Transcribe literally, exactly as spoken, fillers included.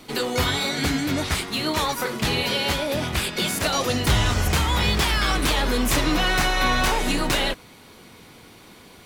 The one you won't forget. It's going down, it's going down. Yelling timber.